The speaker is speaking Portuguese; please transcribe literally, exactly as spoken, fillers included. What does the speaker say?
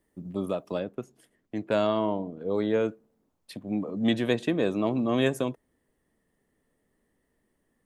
dos atletas. Então, eu ia, tipo, me divertir mesmo. Não, não ia ser um